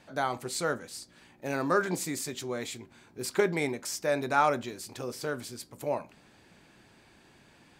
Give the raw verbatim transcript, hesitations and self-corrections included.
down for service. In an emergency situation, this could mean extended outages until the service is performed.